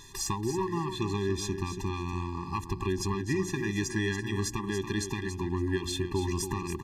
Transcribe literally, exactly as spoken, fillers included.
салона, все зависит от автопроизводителя. Если они выставляют рестайлинговую версию, то уже старая